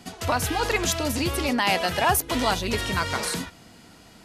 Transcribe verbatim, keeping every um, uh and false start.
Посмотрим, что зрители на этот раз подложили в кинокассу.